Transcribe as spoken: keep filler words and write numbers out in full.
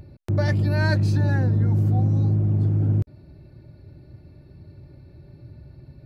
Back in action, you fool.